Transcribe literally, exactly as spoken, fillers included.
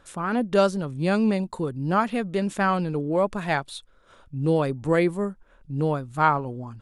finer dozen of young men could not have been found in the world perhaps, nor a braver, nor a viler one.